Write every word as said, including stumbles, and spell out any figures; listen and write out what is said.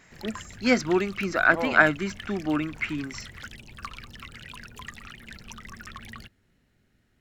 Yes, bowling pins. I oh. think I have these two bowling pins.